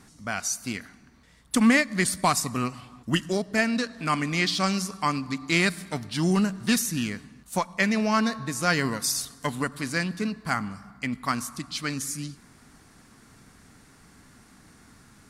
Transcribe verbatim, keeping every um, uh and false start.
Bastille. To make this possible, we opened nominations on the eighth of June this year for anyone desirous of representing P A M in constituency